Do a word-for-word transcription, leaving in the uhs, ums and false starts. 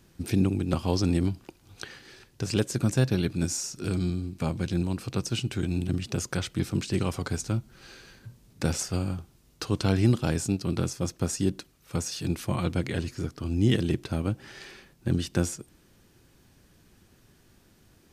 Empfindung mit nach Hause nehme. Das letzte Konzerterlebnis ähm, war bei den Montforter Zwischentönen, nämlich das Gastspiel vom Stehgraf-Orchester. Das war total hinreißend und da ist was passiert, was ich in Vorarlberg ehrlich gesagt noch nie erlebt habe, nämlich dass